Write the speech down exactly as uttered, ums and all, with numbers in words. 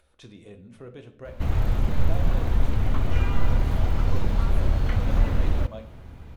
to the inn for a bit of breakfast.